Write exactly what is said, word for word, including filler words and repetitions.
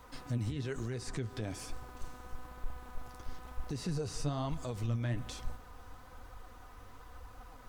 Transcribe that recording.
and he's at risk of death. This is a psalm of lament.